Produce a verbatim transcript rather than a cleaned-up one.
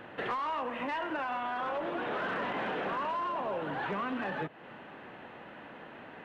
Oh, hello. Oh, John has a...